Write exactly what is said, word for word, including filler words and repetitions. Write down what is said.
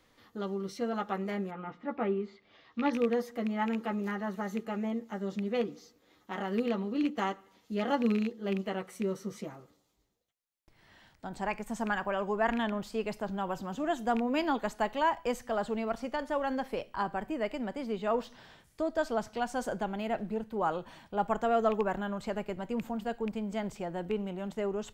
l'evolució de la pandèmia al nostre país, mesures que aniran encaminades bàsicament a dos nivells, a reduir la mobilitat i a reduir la interacció social. Doncs serà aquesta setmana quan el govern anunciï aquestes noves mesures. De moment el que està clar és que les universitats hauran de fer, a partir d'aquest mateix dijous, totes les classes de manera virtual. La portaveu del govern ha anunciat aquest matí un fons de contingència de vint milions d'euros